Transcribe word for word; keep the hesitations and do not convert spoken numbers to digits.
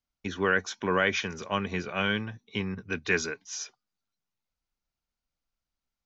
These were explorations on his own in the deserts.